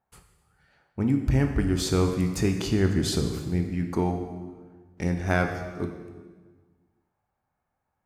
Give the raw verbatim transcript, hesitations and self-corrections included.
When you pamper yourself, you take care of yourself. Maybe you go and have a